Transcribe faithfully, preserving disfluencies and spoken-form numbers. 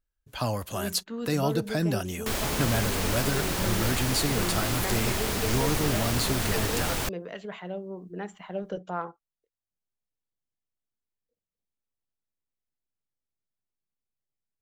Power plants, they all depend on you. No matter the weather, emergency, or time of day, you're the ones who get it done. ما بيبقاش بحلاوة بنفس حلاوة الطعم.